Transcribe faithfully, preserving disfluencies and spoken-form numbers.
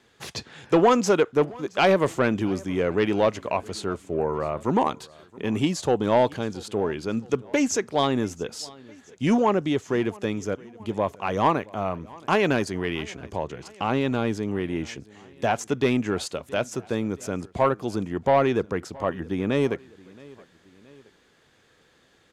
The ones that the, I have a friend who was the uh, radiologic officer for uh, Vermont, and he's told me all kinds of stories. And the basic line is this: you want to be afraid of things that give off ionic, um, ionizing radiation. I apologize, ionizing radiation. That's the dangerous stuff. That's the thing that sends particles into your body, that breaks apart your D N A. That